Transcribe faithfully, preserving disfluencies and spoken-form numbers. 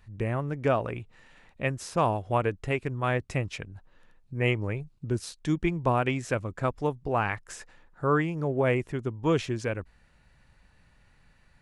down the gully and saw what had taken my attention, namely, the stooping bodies of a couple of blacks hurrying away through the bushes at a